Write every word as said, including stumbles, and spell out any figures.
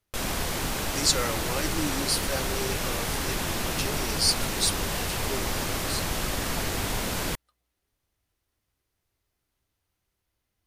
These are a widely used family of homogeneous cosmological models.